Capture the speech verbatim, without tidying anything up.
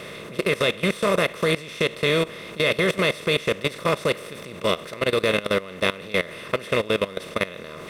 It's like, you saw that crazy shit too? Yeah, here's my spaceship. These cost like fifty bucks. I'm gonna go get another one down here. I'm just gonna live on this planet now.